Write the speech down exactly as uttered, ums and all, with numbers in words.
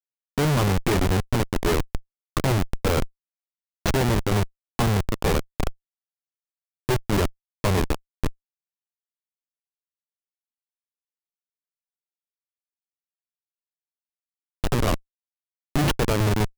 Englanninkielinen nykyteos Grindr. Suomentanut Anna Sipolä. Lukija Anita. Herra, ystävälleni